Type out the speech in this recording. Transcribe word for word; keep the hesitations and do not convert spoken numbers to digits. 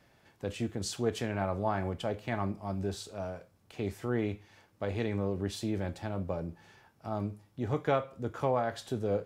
that you can switch in and out of line, which I can on, on this uh, K three by hitting the receive antenna button. Um, you hook up the coax to the